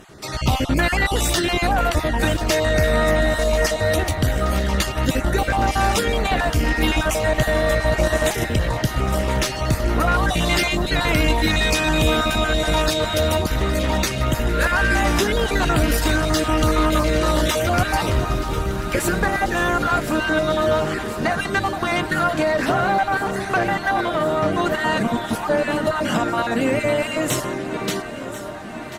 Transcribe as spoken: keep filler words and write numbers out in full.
Honestly, open they're going everywhere. Riding with you like we used to. It's a matter of love. Never know when I'll get home, but I know that where the heart is,